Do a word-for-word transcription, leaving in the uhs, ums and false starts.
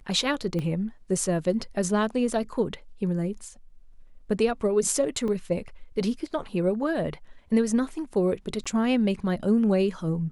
I shouted to him, the servant, as loudly as I could, he relates. But the uproar was so terrific that he could not hear a word, and there was nothing for it but to try and make my own way home.